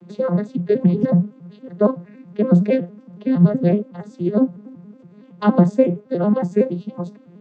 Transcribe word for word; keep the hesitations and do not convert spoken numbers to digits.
y permisa, ¿no? ¿Qué nos queda? ¿Qué más de ha sido? Amasé, pero amasé dijimos